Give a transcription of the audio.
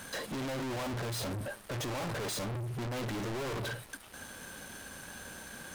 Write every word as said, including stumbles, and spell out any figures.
You may be one person, but to one person, you may be the world.